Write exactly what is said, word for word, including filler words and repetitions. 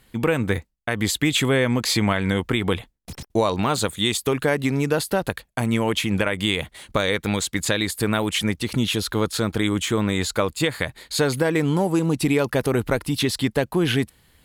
и бренды, обеспечивая максимальную прибыль. У алмазов есть только один недостаток — они очень дорогие, поэтому специалисты научно-технического центра и ученые из Скалтеха создали новый материал, который практически такой же